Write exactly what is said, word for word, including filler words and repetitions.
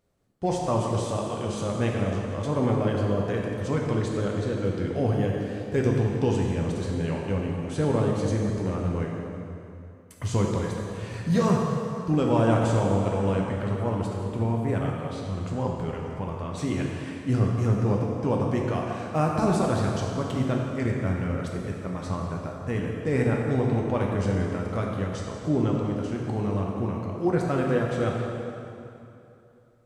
postaus, jossa, jossa meikäläinen ottaa sormella ja sanoo, että teetätkö soittolistoja, niin sieltä löytyy ohjeet. Teitä on tullut tosi hienosti sinne jo, jo niin seuraajiksi, sinne tulee aina noin soittolistat. Ja tulevaa jaksoa on ollaan jo pikkasen valmisteltu tulevan vieraan kanssa. Se on yksi vampyyri, mutta palataan siihen ihan, ihan tuota, tuota pikaa. Tää oli sadas jakso. Mä kiitän erittäin nöyrästi, että mä saan tätä teille tehdä. Mulla on tullut pari kyselyitä, että kaikki jaksot on kuunneltu. Mitäs nyt kuunnellaan? Kuunnelkaa uudestaan niitä jaksoja.